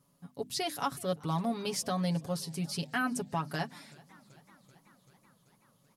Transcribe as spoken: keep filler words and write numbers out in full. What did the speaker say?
Op zich achter het plan om misstanden in de prostitutie aan te pakken.